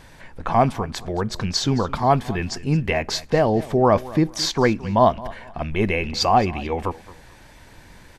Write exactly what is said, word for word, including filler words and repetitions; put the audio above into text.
The Conference Board's Consumer Confidence Index fell for a fifth straight month amid anxiety over